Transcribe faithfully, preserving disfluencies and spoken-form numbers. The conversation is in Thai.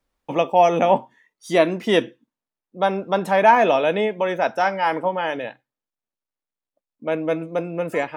ละครแล้วเขียนผิดมันมันใช้ได้เหรอแล้วนี่บริษัทจ้างงานเข้ามาเนี่ยมันมันมันมันเสียหาย